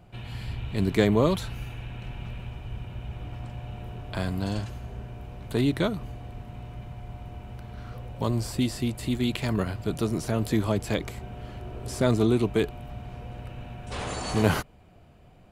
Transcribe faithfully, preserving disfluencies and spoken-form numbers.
in the game world. And uh, there you go. One C C T V camera that doesn't sound too high-tech. It sounds a little bit, you know,